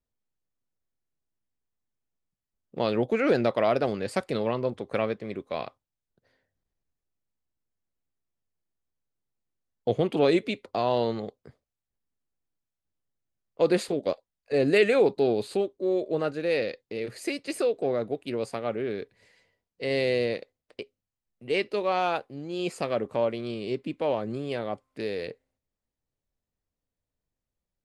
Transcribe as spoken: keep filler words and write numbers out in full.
まあ、ろくじゅうえんだからあれだもんね。さっきのオランダと比べてみるか。あ、本当だ。エーピー、あ、あの、あ、で、そうか。えーレ、レオと走行同じで、えー不整地走行がごキロ下がる、えーえレートがに下がる代わりに エーピー パワーに上がって、